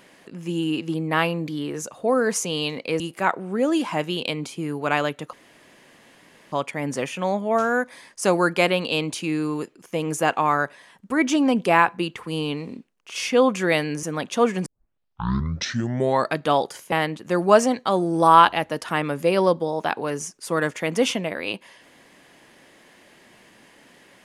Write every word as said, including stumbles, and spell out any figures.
the the nineties horror scene is he got really heavy into what I like to call transitional horror. So we're getting into things that are bridging the gap between children's and like children's to more adult. And there wasn't a lot at the time available that was sort of transitionary.